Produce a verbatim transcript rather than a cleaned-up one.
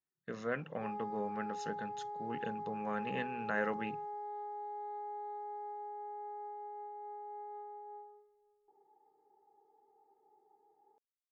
He went on to Government African School in Pumwani in Nairobi.